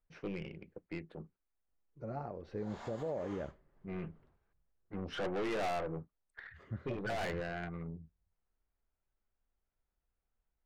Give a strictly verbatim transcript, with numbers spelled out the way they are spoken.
Sonini, capito? Bravo, sei un Savoia. Mm. Un savoiardo. Quindi dai, ehm,